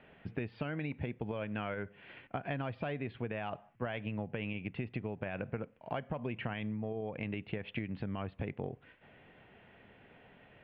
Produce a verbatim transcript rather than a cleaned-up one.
There's so many people that I know, uh, and I say this without bragging or being egotistical about it, but I probably train more N D T F students than most people.